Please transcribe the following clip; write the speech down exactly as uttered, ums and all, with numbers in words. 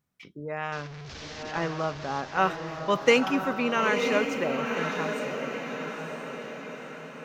Yeah, I love that. Ugh, well, thank you for being on our show today. Fantastic.